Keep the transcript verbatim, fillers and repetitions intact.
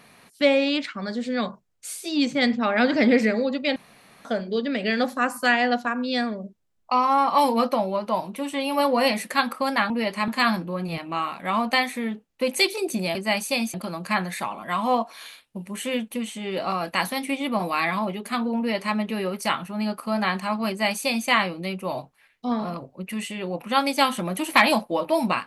非常的就是那种细线条，然后就感觉人物就变很多，就每个人都发腮了、发面了。哦哦，我懂我懂，就是因为我也是看柯南对他们看很多年嘛，然后但是对最近几年在线下可能看的少了，然后我不是就是呃打算去日本玩，然后我就看攻略，他们就有讲说那个柯南他会在线下有那种呃嗯，我就是我不知道那叫什么，就是反正有活动吧，